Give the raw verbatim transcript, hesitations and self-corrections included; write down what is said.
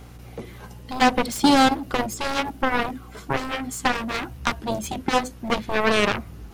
La versión con Sean Paul fue lanzada a principios de febrero.